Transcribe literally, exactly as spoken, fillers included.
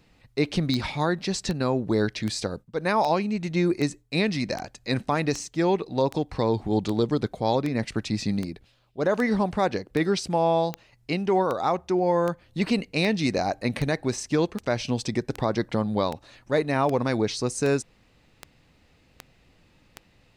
It can be hard just to know where to start, but now all you need to do is Angie that and find a skilled local pro who will deliver the quality and expertise you need. Whatever your home project, big or small, indoor or outdoor, you can Angie that and connect with skilled professionals to get the project done well. Right now, one of my wish lists is